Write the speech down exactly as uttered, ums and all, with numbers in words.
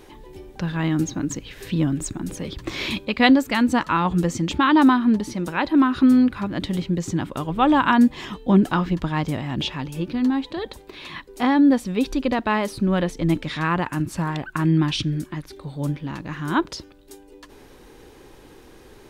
dreiundzwanzig, vierundzwanzig. Ihr könnt das Ganze auch ein bisschen schmaler machen, ein bisschen breiter machen. Kommt natürlich ein bisschen auf eure Wolle an und auch wie breit ihr euren Schal häkeln möchtet. Ähm, das Wichtige dabei ist nur, dass ihr eine gerade Anzahl an Maschen als Grundlage habt.